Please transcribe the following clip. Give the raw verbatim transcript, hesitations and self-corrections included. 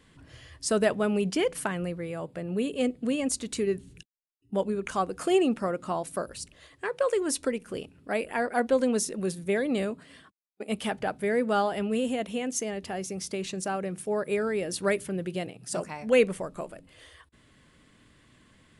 So that when we did finally reopen, we in, we instituted what we would call the cleaning protocol first. And our building was pretty clean, right? Our, our building was was very new. It kept up very well, and we had hand sanitizing stations out in four areas right from the beginning, so okay. way before COVID.